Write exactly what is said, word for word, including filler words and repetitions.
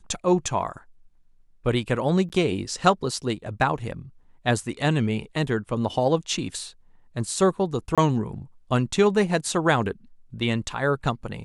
to Otar, but he could only gaze helplessly about him as the enemy entered from the Hall of Chiefs and circled the throne room until they had surrounded the entire company.